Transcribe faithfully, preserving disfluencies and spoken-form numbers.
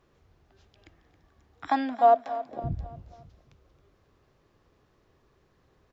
анвап